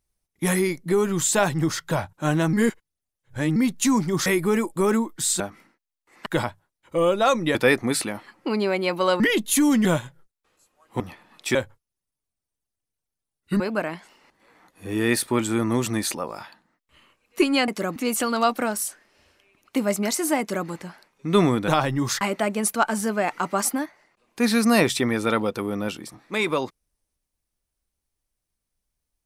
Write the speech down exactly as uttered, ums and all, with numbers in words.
Я ей говорю: Санюшка. Она мне: Митюнюшка. Я ей говорю, говорю, Санюшка. Она мне читает мысли. У него не было Митюня. Че? Выбора. Я использую нужные слова. Ты не ответил на вопрос. Ты возьмешься за эту работу? Думаю, да. Танюшка. А это агентство АЗВ опасно? Ты же знаешь, чем я зарабатываю на жизнь. Мейбл.